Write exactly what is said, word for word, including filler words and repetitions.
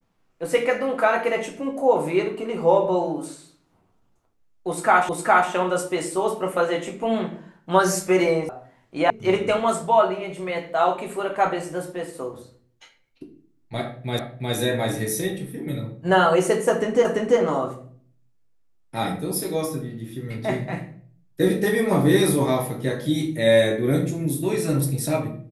Eu sei que é de um cara que ele é tipo um coveiro que ele rouba os, os, ca, os caixão das pessoas pra fazer tipo um, umas experiências. E aí ele tem umas bolinhas de metal que fura a cabeça das pessoas. Mas, mas, mas é mais recente o filme, não? Não, esse é de setenta e setenta e nove. Ah, então você gosta de, de filme antigo. Teve, teve uma vez, o Rafa, que aqui, é, durante uns dois anos, quem sabe?